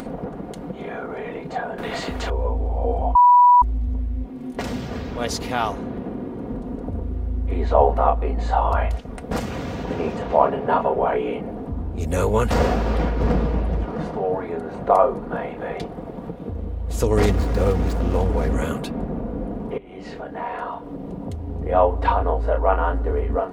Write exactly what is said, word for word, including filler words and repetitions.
You really turned this into a war. Where's Cal? He's holed up inside. We need to find another way in. You know one? Through Thorian's Dome, maybe. Thorian's Dome is the long way round. It is for now. The old tunnels that run under it run